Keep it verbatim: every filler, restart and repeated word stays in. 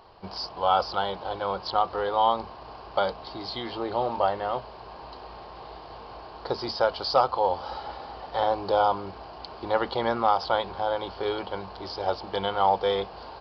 It's last night. I know it's not very long, but he's usually home by now because he's such a suckhole. And um, he never came in last night and had any food, and he hasn't been in all day.